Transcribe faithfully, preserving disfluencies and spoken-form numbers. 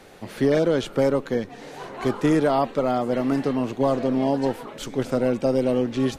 Fiero e spero che, che T I R apra veramente uno sguardo nuovo su questa realtà della logistica.